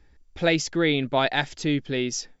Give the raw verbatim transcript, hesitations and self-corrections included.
Place green by F two, please.